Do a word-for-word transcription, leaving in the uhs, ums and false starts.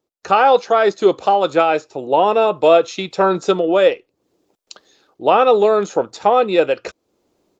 Kyle tries to apologize to Lana, but she turns him away. Lana learns from Tanya that